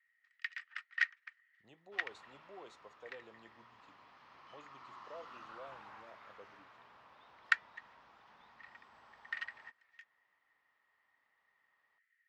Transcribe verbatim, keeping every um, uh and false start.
«Не бойся, не бойся», — повторяли мне губители. Может быть, и вправду желая меня ободрить.